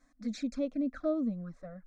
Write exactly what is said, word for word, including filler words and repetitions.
Did she take any clothing with her?